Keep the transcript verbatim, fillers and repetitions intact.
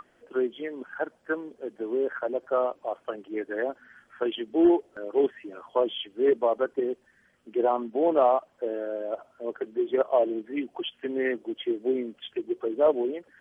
رژیم هر کم دوی خلقا آسانگیه ده فجبو روسیا خوش و بابت گرانبونا وقت دیجا آلوزی کشتن گوچه بوین تشتی پیدا بوین